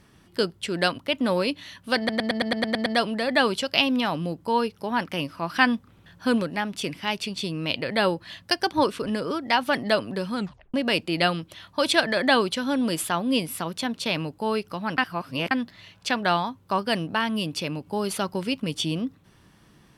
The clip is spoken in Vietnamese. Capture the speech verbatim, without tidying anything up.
cực chủ động kết nối, vận động đỡ đầu cho các em nhỏ mồ côi có hoàn cảnh khó khăn. Hơn một năm triển khai chương trình Mẹ đỡ đầu, các cấp hội phụ nữ đã vận động được hơn mười bảy tỷ đồng, hỗ trợ đỡ đầu cho hơn mười sáu nghìn sáu trăm trẻ mồ côi có hoàn cảnh khó khăn, trong đó có gần ba nghìn trẻ mồ côi do cô vít mười chín.